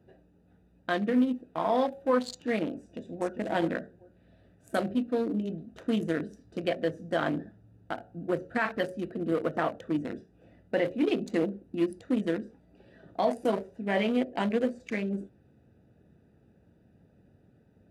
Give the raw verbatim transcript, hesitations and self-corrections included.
underneath all four strings, just work it under. Some people need tweezers to get this done. Uh, with practice, you can do it without tweezers. But if you need to, use tweezers. Also, threading it under the strings